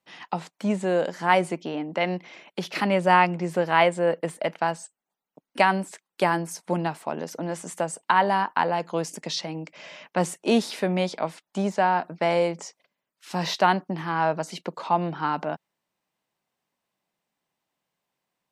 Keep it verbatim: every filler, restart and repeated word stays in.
auf diese Reise gehen. Denn ich kann dir sagen, diese Reise ist etwas ganz, ganz Wundervolles. Und es ist das aller, allergrößte Geschenk, was ich für mich auf dieser Welt verstanden habe, was ich bekommen habe.